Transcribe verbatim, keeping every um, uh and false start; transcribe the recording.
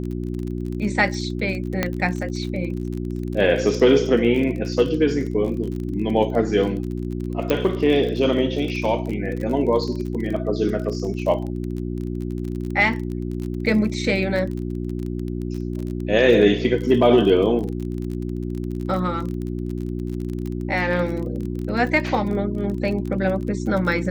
insatisfeito, né? Ficar satisfeito. É, essas coisas pra mim é só de vez em quando, numa ocasião. Até porque geralmente é em shopping, né? Eu não gosto de comer na praça de alimentação de shopping. É? Porque é muito cheio, né? É, e aí fica aquele barulhão. Aham. Uhum. É, não. Eu até como, não, não tenho problema com isso não, mas